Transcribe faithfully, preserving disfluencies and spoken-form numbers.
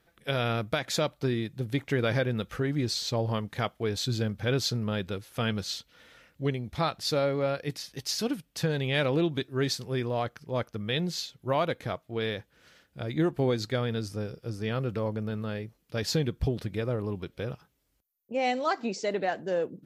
uh, backs up the, the victory they had in the previous Solheim Cup where Suzanne Pedersen made the famous winning putt. So uh, it's it's sort of turning out a little bit recently like like the men's Ryder Cup, where uh, Europe always go in as the as the underdog, and then they, they seem to pull together a little bit better. Yeah, and like you said about the